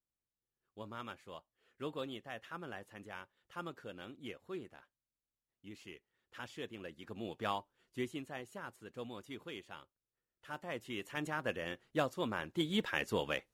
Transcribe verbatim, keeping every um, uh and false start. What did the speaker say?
我妈妈说，如果你带他们来参加，他们可能也会的。于是她设定了一个目标，决心在下次周末聚会上，她带去参加的人要坐满第一排座位。